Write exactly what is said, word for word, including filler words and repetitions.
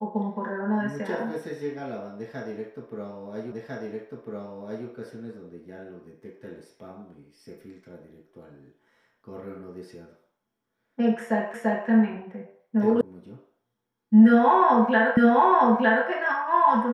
o como correo no deseado. Muchas veces llega a la bandeja directo, pero hay, deja directo, pero hay ocasiones donde ya lo detecta el spam y se filtra directo al correo no deseado. Exact, exactamente. No, como yo. No, claro, no, claro que no. Tú